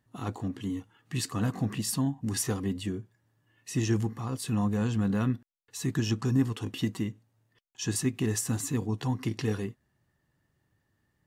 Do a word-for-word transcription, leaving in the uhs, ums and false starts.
à accomplir, puisqu'en l'accomplissant, vous servez Dieu. Si je vous parle ce langage, madame, c'est que je connais votre piété. Je sais qu'elle est sincère autant qu'éclairée.